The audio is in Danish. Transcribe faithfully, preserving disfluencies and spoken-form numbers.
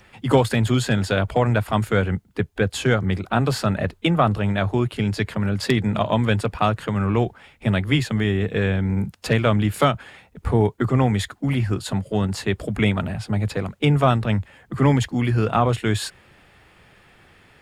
I gårsdagens udsendelse af rapporten, der fremførte debattør Mikkel Andersen, at indvandringen er hovedkilden til kriminaliteten, og omvendt så pegede kriminolog Henrik Vig, som vi øh, talte om lige før, på økonomisk ulighed som roden til problemerne. Så man kan tale om indvandring, økonomisk ulighed, arbejdsløs